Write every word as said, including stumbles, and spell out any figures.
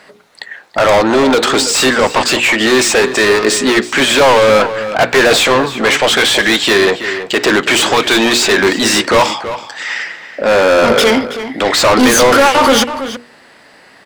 Alors nous, notre style en particulier, ça a été, il y a eu plusieurs euh, appellations, mais je pense que celui qui, est, qui a été le plus retenu, c'est le easycore. Euh, okay. Donc c'est un mélange.